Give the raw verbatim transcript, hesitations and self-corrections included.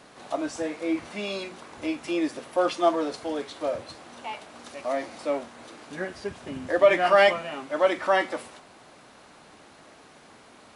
I'm going to say eighteen. eighteen is the first number that's fully exposed. Okay. All right, so you're at sixteen. Everybody crank. Everybody crank to